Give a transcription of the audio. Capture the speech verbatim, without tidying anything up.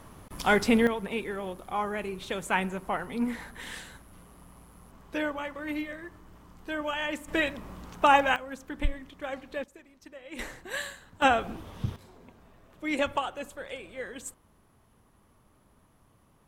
Our ten-year-old and eight-year-old already show signs of farming. They're why we're here. They're why I spent five hours preparing to drive to Jeff City today. um, we have fought this for eight years.